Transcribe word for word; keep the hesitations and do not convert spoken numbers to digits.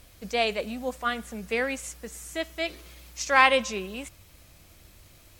today that you will find some very specific strategies